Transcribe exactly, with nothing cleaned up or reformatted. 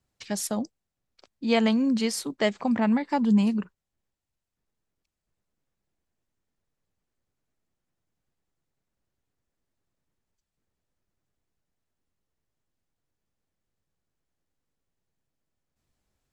Ação. E além disso, deve comprar no mercado negro.